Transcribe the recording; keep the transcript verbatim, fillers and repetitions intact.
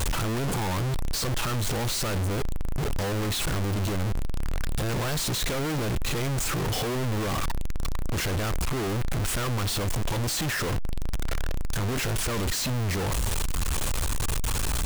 I went on, sometimes lost sight of it, but always found it again, and at last discovered that it came through a hole in the rock, which I got through, and found myself upon the seashore, at which I felt exceeding joy.